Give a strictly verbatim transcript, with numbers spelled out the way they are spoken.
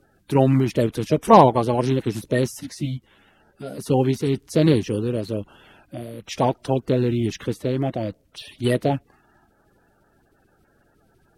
Darum stellt sich schon die Frage, also wahrscheinlich war es besser gewesen, so wie es jetzt ist, oder? Also, äh, die Stadthotellerie ist kein Thema, da hat jeder